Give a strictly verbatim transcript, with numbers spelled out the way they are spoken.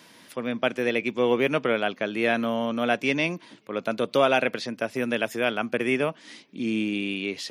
formen parte del equipo de gobierno, pero la alcaldía no, no la tienen, por lo tanto toda la representación de la ciudad la han perdido y